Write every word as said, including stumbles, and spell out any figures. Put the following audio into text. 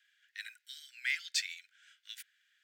and an all-male team of